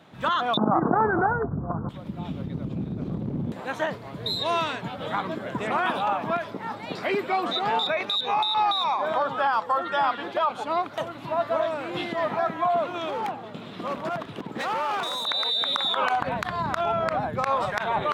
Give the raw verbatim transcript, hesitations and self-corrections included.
John! That's it. One. There you go, son. Play the ball. First down, first down. Be careful, son. Go.